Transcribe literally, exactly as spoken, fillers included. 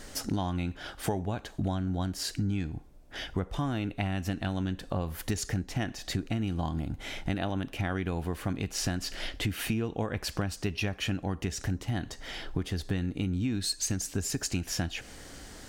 longing for what one once knew. Rapine adds an element of discontent to any longing, an element carried over from its sense to feel or express dejection or discontent, which has been in use since the sixteenth century.